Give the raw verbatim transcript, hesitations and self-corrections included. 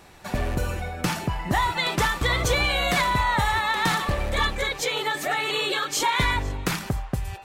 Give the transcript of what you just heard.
Loving Doctor Gina, Doctor Gina's Radio Chat.